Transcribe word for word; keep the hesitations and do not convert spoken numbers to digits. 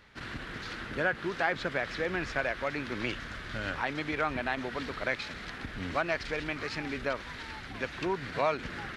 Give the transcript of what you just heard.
There are two types of experiments, sir, according to me. Yeah. I may be wrong and I am open to correction. Mm. One experimentation with the, the crude gold